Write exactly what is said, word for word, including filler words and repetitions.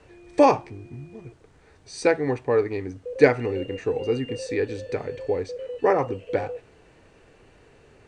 Fucking. Second worst part of the game is definitely the controls. As you can see, I just died twice right off the bat.